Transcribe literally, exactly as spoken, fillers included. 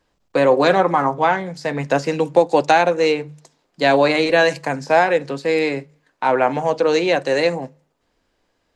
Pero bueno, hermano Juan, se me está haciendo un poco tarde, ya voy a ir a descansar, entonces hablamos otro día, te dejo.